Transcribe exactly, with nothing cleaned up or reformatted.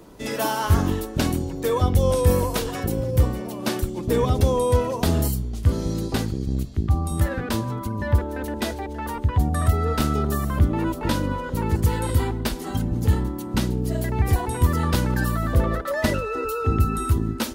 O teu amor, o teu amor.